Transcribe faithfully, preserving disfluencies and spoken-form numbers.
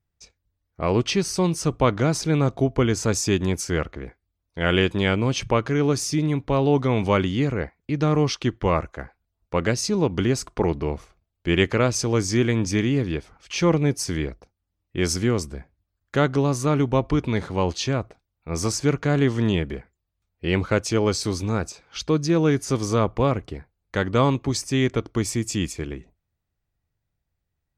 А лучи солнца погасли на куполе соседней церкви. А летняя ночь покрылась синим пологом вольеры и дорожки парка. Погасила блеск прудов. Перекрасила зелень деревьев в черный цвет. И звезды, как глаза любопытных волчат, засверкали в небе. Им хотелось узнать, что делается в зоопарке, когда он пустеет от посетителей.